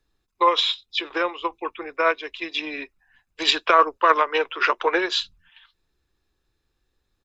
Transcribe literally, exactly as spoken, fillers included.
Nós tivemos a oportunidade aqui de visitar o parlamento japonês